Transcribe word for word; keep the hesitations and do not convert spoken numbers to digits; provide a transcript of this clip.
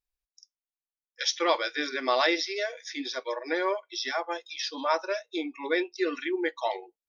Es troba des de Malàisia fins a Borneo, Java i Sumatra, incloent-hi el riu Mekong.